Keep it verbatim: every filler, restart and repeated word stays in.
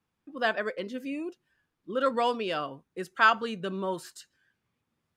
people that I've ever interviewed, Little Romeo is probably the most